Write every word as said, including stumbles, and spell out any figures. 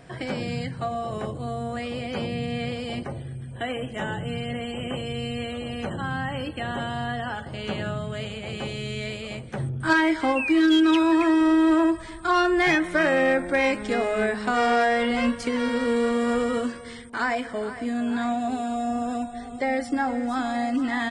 Hey ho eh hey ya eh hi ya hey oh eh. I hope you know I'll never break your heart in two. I hope you know there's no one